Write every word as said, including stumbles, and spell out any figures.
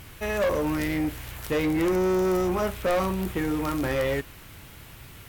Saying you must come to my mate.